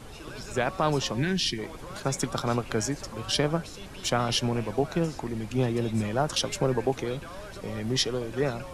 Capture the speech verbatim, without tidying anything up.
זה היה פעם ראשונה שנכנסתי לתחנה מרכזית, באר שבע, בשעה שמונה בבוקר, כולי מגיע ילד מאילת, עכשיו שמונה בבוקר, מי שלא יודע,